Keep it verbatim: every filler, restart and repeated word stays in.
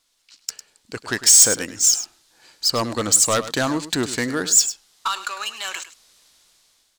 the quick settings. So I'm going to swipe down with two fingers. Ongoing notification.